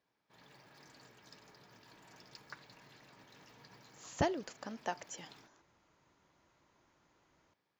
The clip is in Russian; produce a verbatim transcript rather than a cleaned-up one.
салют вконтакте